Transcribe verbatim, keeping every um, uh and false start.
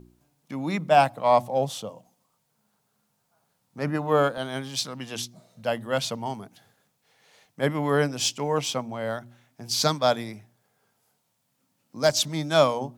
do we back off also? Maybe we're, and, and just let me just digress a moment. Maybe we're in the store somewhere and somebody lets me know